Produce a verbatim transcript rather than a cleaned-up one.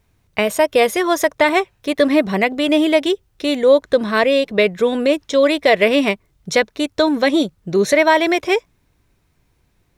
ऐसा कैसे हो सकता है कि तुम्हें भनक भी नहीं लगी कि लोग तुम्हारे एक बेडरूम में चोरी कर रहे हैं जबकि तुम वहीं दूसरे वाले में थे?